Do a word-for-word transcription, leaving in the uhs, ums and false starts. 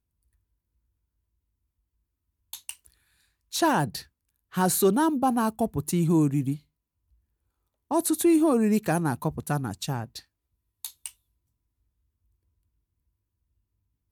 Chad ha so na mba na-akọpụta ihe oriri? Ọtụtụ ihe oriri ka a na-akọpụta na Chad.